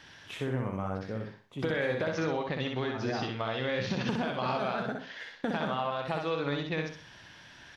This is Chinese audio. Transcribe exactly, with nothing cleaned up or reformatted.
缺什么吗？就对，但是我肯定不会执行嘛，因为太麻烦，太麻烦。他说什么一天